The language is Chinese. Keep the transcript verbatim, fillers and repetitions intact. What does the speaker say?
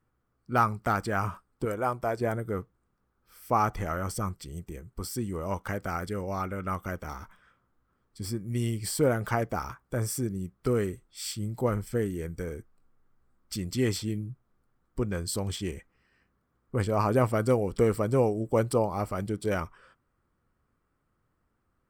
让大家对让大家那个发条要上紧一点，不是以为哦开打就哇热闹开打，就是你虽然开打，但是你对新冠肺炎的警戒心不能松懈。为什么好像反正我对反正我无观众啊，反正就这样。